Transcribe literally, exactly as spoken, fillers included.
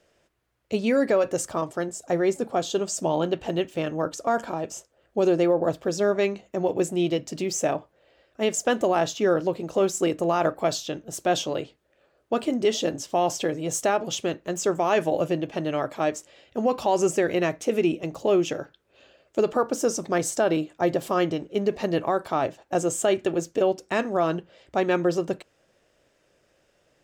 A year ago at this conference, I raised the question of small independent fan works archives, whether they were worth preserving, and what was needed to do so. I have spent the last year looking closely at the latter question, especially. What conditions foster the establishment and survival of independent archives, and what causes their inactivity and closure? For the purposes of my study, I defined an independent archive as a site that was built and run by members of the